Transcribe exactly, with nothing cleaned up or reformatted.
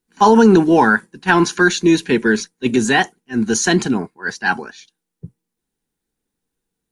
Following the war, the town's first newspapers, "The Gazette" and "The Sentinel", were established.